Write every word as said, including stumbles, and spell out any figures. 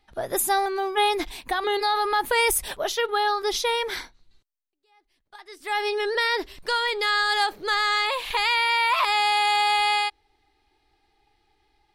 But the sun and the rain coming over my face, wash away all the shame. But it's driving me mad, going out of my head.